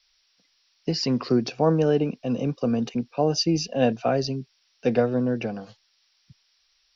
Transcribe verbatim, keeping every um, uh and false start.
This includes formulating and implementing policies and advising the Governor-General.